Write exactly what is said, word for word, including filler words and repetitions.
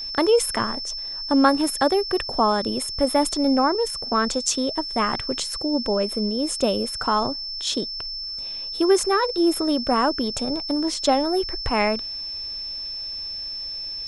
Andy Scott, among his other good qualities, possessed an enormous quantity of that which schoolboys in these days call cheek. He was not easily browbeaten, and was generally prepared